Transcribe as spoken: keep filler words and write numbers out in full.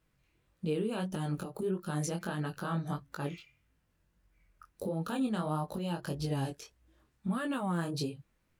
Reero yatandika kwirukansa akaana kamuha kukarya. Kwonka nyina wako yakagira ati "mwana wangye